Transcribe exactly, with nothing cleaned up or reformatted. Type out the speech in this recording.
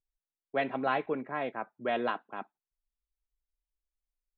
แวนทำร้ายคนไข้ครับแวนหลับครับ